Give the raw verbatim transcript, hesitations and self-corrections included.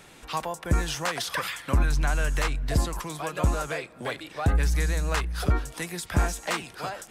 Hop up in this race, huh? No, this not a date. This a cruise, but don't debate. Wait, it's getting late, huh? Think it's past eight, huh?